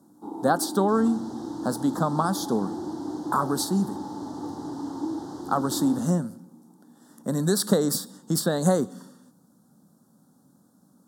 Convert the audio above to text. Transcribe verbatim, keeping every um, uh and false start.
That story has become my story. I receive it. I receive him. And in this case, he's saying, hey,